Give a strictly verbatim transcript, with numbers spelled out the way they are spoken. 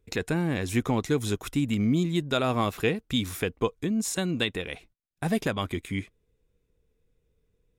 Avec le temps, à ce vieux compte-là vous a coûté des milliers de dollars en frais, puis vous ne faites pas une scène d'intérêt. Avec la banque Q,